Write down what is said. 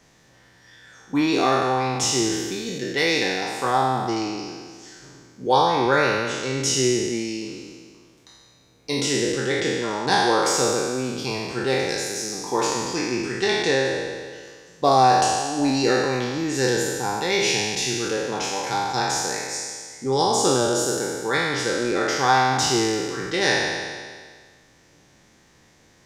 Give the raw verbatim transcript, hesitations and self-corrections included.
we are going to feed the data from the long range into the into the predictive neural network so that we can predict this. This is of course completely predictive, but we are going to use it as the foundation to predict much more complex things. You will also notice that the range that we are trying to predict